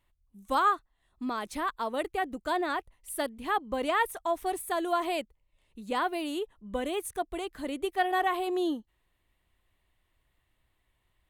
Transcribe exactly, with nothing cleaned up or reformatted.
व्वा! माझ्या आवडत्या दुकानात सध्या बऱ्याच ऑफर्स चालू आहेत. यावेळी बरेच कपडे खरेदी करणार आहे मी.